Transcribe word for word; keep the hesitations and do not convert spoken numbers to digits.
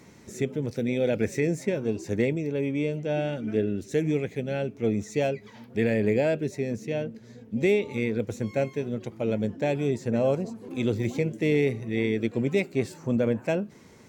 Siempre hemos tenido la presencia del Ceremi de la Vivienda, del Servio Regional, Provincial, de la Delegada Presidencial, de eh, representantes de nuestros parlamentarios y senadores y los dirigentes de, de comités, que es fundamental.